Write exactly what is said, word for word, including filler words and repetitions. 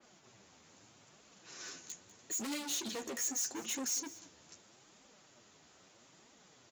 Знаешь, я так соскучился.